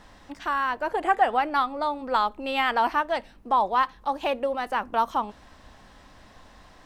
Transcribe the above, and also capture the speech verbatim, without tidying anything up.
ค่ะก็คือถ้าเกิดว่าน้องลงบล็อกเนี่ยแล้วถ้าเกิดบอกว่าโอเคดูมาจากบล็อกของ